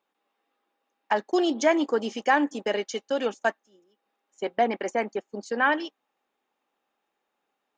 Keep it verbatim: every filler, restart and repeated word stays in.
Alcuni geni codificanti per recettori olfattivi, sebbene presenti e funzionali,